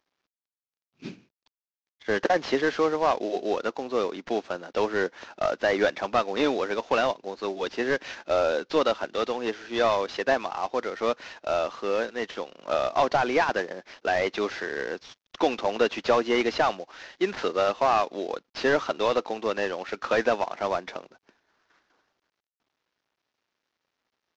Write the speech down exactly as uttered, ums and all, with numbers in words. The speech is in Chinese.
是，但其实说实话，我我的工作有一部分呢都是呃在远程办公，因为我是个互联网公司，我其实呃做的很多东西是需要写代码，或者说呃和那种呃澳大利亚的人来就是共同的去交接一个项目，因此的话，我其实很多的工作内容是可以在网上完成的。